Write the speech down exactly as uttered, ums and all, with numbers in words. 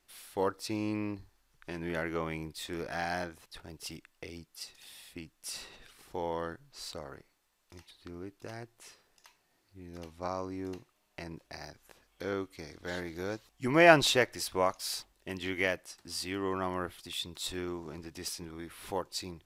fourteen, and we are going to add twenty-eight feet for, sorry, I need to delete that, use a value and add. Okay, very good. You may uncheck this box and you get zero number of repetition two and the distance will be fourteen.